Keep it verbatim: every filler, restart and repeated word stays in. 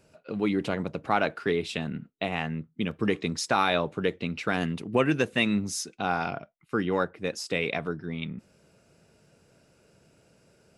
what you were talking about, the product creation and, you know, predicting style, predicting trend. What are the things uh, for York that stay evergreen?